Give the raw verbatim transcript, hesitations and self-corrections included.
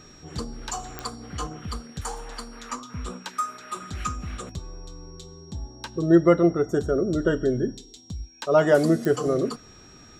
Mute button press చేశాను, mute అయిపోయింది. అలాగే అన్మ్యూట్ చేస్తున్నాను.